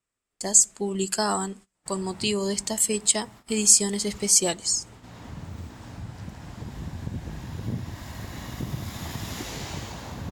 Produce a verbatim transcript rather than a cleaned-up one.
Las revistas publicaban, con motivo de esta fecha, ediciones especiales.